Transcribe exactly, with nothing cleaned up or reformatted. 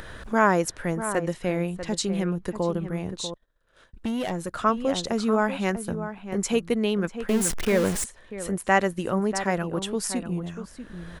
"Rise, Prince," said the fairy, touching him with the golden branch. "Be as accomplished as you are handsome, and take the name of Prince Peerless, since that is the only title which will suit you now."